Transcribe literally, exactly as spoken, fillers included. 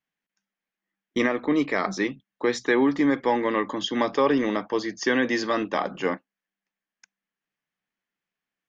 In alcuni casi, queste ultime pongono il consumatore in una posizione di svantaggio.